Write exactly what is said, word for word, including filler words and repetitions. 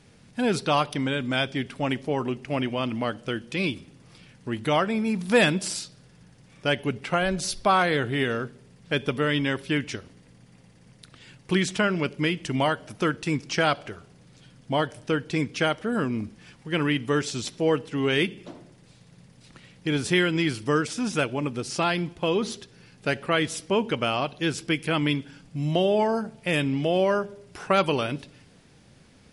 and is documented in Matthew twenty-four, Luke twenty-one, and Mark thirteen. Regarding events that would transpire here at the very near future. Please turn with me to Mark the thirteenth chapter. Mark the thirteenth chapter, and we're going to read verses four through eight. It is here in these verses that one of the signposts that Christ spoke about is becoming more and more prevalent